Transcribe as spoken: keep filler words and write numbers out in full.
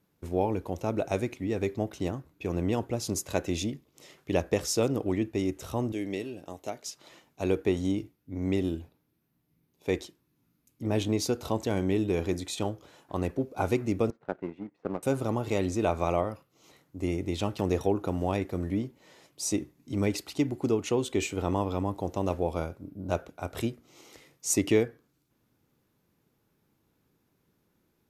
voir le comptable avec lui, avec mon client, puis on a mis en place une stratégie. Puis la personne, au lieu de payer trente-deux mille en taxes, elle a payé mille. Fait que, imaginez ça, trente et un mille de réduction en impôts avec des bonnes stratégies. Puis ça m'a fait vraiment réaliser la valeur des, des gens qui ont des rôles comme moi et comme lui. C'est, il m'a expliqué beaucoup d'autres choses que je suis vraiment, vraiment content d'avoir euh, appris. C'est que